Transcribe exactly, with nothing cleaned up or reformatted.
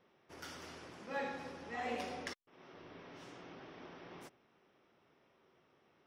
Good. Very good.